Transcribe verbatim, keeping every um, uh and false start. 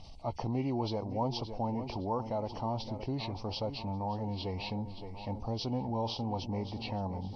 A committee was at once appointed to work out a constitution for such an organization, and President Wilson was made the chairman.